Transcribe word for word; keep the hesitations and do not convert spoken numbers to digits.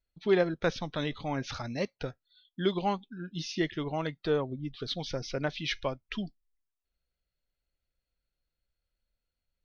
Vous pouvez la passer en plein écran, elle sera nette. Le grand, ici avec le grand lecteur, vous voyez, de toute façon, ça, ça n'affiche pas tout